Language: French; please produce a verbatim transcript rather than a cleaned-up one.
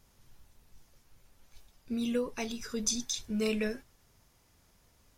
Milo Ali Grudić naît le .